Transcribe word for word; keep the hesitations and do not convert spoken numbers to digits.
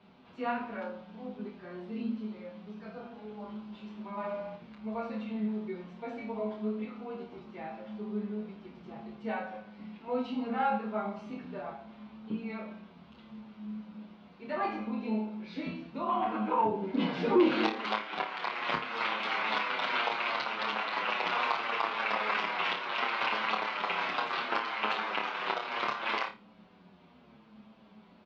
театра, публика, зрители, без которых мы не можем существовать. Мы вас очень любим. Спасибо вам, что вы приходите в театр, что вы любите в театр. Мы очень рады вам всегда. И, и давайте будем жить долго-долго.